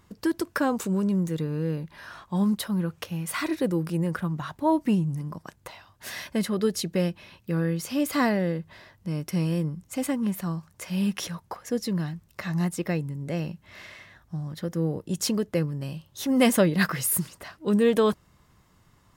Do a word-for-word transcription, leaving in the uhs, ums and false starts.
뚜뚝한 부모님들을 엄청 이렇게 사르르 녹이는 그런 마법이 있는 것 같아요. 네, 저도 집에 열세 살 네, 된 세상에서 제일 귀엽고 소중한 강아지가 있는데 어, 저도 이 친구 때문에 힘내서 일하고 있습니다. 오늘도